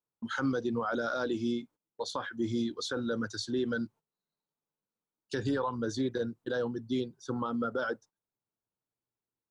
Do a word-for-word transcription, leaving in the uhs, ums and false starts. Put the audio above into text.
محمد وعلى آله وصحبه وسلم تسليما كثيرا مزيدا إلى يوم الدين. ثم أما بعد،